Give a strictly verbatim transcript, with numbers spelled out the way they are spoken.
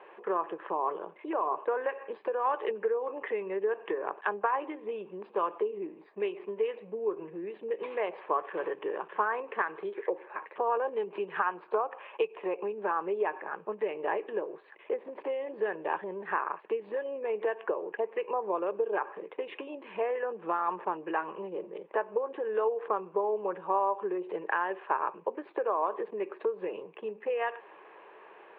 prachtig vallen. Ja, daar ligt een straat in grote kringen door het dorp. Aan beide zijden staat die huis. Meestendeels boerenhuis met een mesvat voor de deur. Fijn kantig oppakt. Vallen neemt zijn handstok, ik trek mijn warme jak aan. En dan gaat los. Is een stillen zondag in Haaf. Die zon meent dat goud. Het zich maar wolle berappelt. Die schijnt hell en warm van blanken Himmel. Dat bunte loof van boom en hoog lucht in alle farben. Op de straat is niks te zien. Geen Pferd,